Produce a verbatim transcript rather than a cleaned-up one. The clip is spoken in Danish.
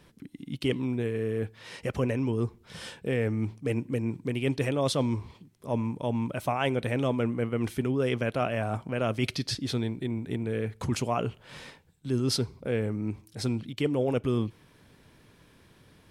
igennem øh, ja, på en anden måde. Øhm, men, men, men igen, det handler også om, om, om erfaring, og det handler om, at man, hvad man finder ud af, hvad der er, hvad der er vigtigt i sådan en, en, en uh, kulturel ledelse. Øhm, altså igennem årene er blevet